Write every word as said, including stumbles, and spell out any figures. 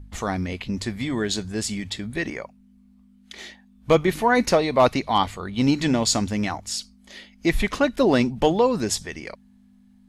offer I'm making to viewers of this YouTube video. But before I tell you about the offer, you need to know something else. If you click the link below this video,